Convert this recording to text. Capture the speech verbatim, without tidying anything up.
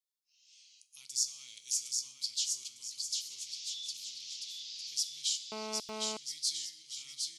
Our desire is that mums and children will come to His mission. His mission. We do, um,